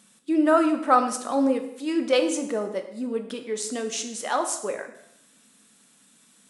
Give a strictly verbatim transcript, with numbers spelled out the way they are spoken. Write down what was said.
You know you promised only a few days ago that you would get your snowshoes elsewhere.